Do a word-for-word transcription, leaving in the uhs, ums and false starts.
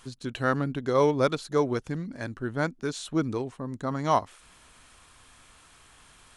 is determined to go, let us go with him and prevent this swindle from coming off.